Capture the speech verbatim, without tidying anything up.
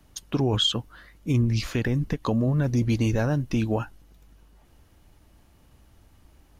monstruoso, indiferente como una divinidad antigua.